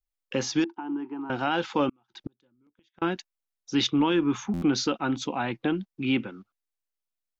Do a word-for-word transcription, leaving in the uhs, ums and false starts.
Es wird eine Generalvollmacht mit der Möglichkeit, sich neue Befugnisse anzueignen, geben.